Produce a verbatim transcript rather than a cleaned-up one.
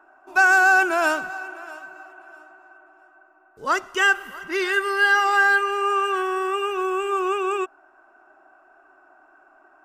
وكفر